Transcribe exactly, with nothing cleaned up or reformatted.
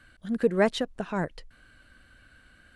One could retch up the heart.